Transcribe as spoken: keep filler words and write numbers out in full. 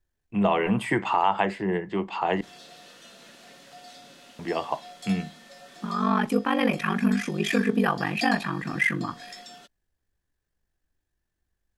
老人去爬还是就爬比较好？嗯。啊，就八达岭长城是属于设施比较完善的长城是吗？